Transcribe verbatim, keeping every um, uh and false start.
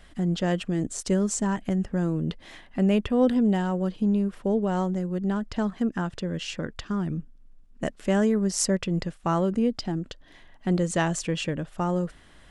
and judgment still sat enthroned, and they told him now what he knew full well they would not tell him after a short time, that failure was certain to follow the attempt, and disaster sure to follow.